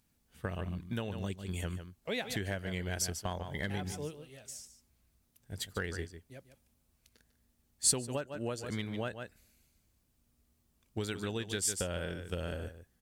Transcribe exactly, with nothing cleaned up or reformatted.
from no one liking him oh, yeah. to having a massive following. I mean, absolutely, yes. That's, that's crazy. crazy. Yep. So, so what, what was, I mean, what, was it really just uh, the